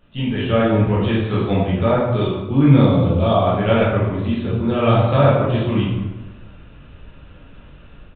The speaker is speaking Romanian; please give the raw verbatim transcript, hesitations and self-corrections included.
Timp deja e un proces complicat până la aderarea propriu-zisă, până la lansarea procesului